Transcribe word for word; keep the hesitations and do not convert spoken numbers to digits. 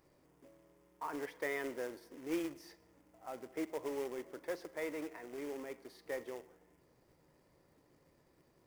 understand the needs of the people who will be participating, and we will make the schedule